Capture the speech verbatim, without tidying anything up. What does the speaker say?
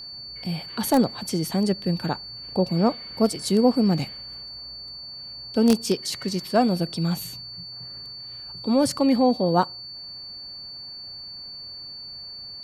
えー、朝のはちじさんじゅっぷんから午後のごじじゅうごふんまで。土日祝日は除きます。お申し込み方法は